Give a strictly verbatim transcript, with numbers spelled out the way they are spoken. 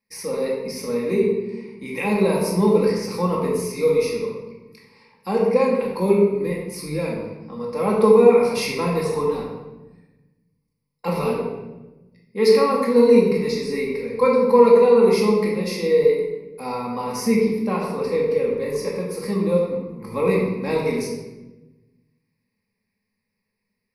ישראלי ידאג לעצמו ולחיסכון הפנסיוני שלו. עד כאן הכל מצוין. המטרה טובה, החשיבה נכונה. אבל יש כמה כללים כדי שזה יקרה. קודם כל, הכלל הראשון, כדי שהמעסיק יפתח לכם קרן פנסיה, אתם צריכים להיות גברים מעל גיל עשרים.